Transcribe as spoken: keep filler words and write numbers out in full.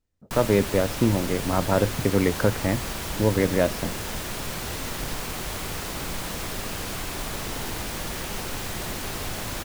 का वेद व्यास ही होंगे। महाभारत के जो लेखक हैं वो वेद व्यास हैं।